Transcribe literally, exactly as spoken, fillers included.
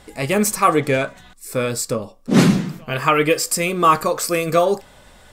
Against Harrogate, first up. And Harrogate's team, Mark Oxley in goal.